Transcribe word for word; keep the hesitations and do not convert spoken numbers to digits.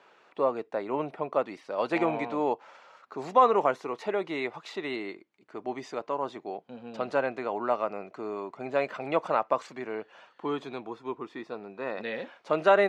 압도하겠다 이런 평가도 있어요. 어제 경기도 어. 그 후반으로 갈수록 체력이 확실히 그 모비스가 떨어지고 음흠. 전자랜드가 올라가는 그 굉장히 강력한 압박 수비를 보여주는 모습을 볼 수 있었는데 네. 전자랜